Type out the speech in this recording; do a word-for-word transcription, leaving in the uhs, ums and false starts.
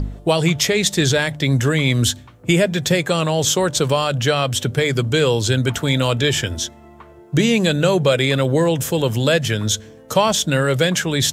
While he chased his acting dreams, he had to take on all sorts of odd jobs to pay the bills in between auditions. Being a nobody in a world full of legends, Costner eventually